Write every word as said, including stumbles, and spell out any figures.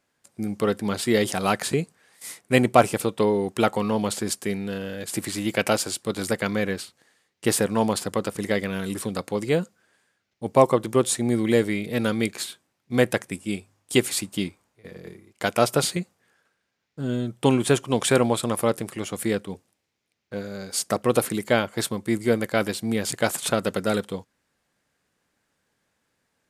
την προετοιμασία έχει αλλάξει. Δεν υπάρχει αυτό το πλακωνόμαστε στην, στη φυσική κατάσταση πρώτες δέκα μέρες και σερνόμαστε πρώτα φιλικά για να λυθούν τα πόδια. Ο ΠΑΟΚ από την πρώτη στιγμή δουλεύει ένα μίξ με τακτική και φυσική ε, κατάσταση. Ε, τον Λουτσέσκου τον ξέρουμε όσον αφορά την φιλοσοφία του. Ε, στα πρώτα φιλικά χρησιμοποιεί δύο ενδεκάδες, μία σε κάθε σαράντα πέντε λεπτό.